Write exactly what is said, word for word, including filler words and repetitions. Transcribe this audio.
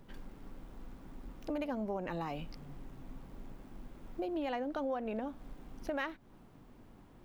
ก็ไม่ได้กังวลอะไรไม่มีอะไรต้องกังวลนี่เนาะใช่ไหม